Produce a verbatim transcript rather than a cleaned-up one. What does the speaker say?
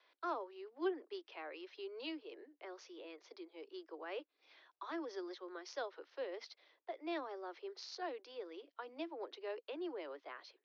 "Oh, you wouldn't be, Carrie, if you knew him," Elsie answered in her eager way. "I was a little myself at first, but now I love him so dearly I never want to go anywhere without him."